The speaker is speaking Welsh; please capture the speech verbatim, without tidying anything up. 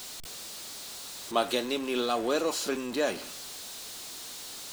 Mae gennym ni lawer o ffrindiau.